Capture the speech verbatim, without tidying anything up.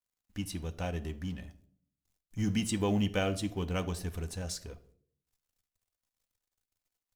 Iubiți-vă tare de bine. Iubiți-vă unii pe alții cu o dragoste frățească.